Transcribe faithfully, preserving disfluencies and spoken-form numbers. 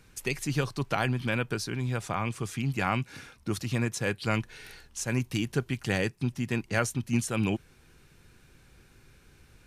Das deckt sich auch total mit meiner persönlichen Erfahrung. Vor vielen Jahren durfte ich eine Zeit lang Sanitäter begleiten, die den ersten Dienst am Not